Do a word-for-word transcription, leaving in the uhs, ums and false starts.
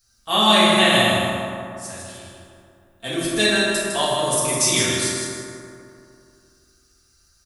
I am, said he, a lieutenant of musketeers.